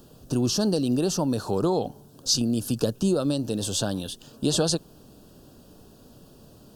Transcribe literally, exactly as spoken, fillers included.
La distribución del ingreso mejoró significativamente en esos años y eso hace